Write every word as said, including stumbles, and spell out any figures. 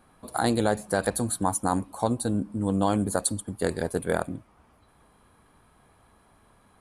Trotz eingeleiteter Rettungsmaßnahmen konnten nur neun Besatzungsmitglieder gerettet werden.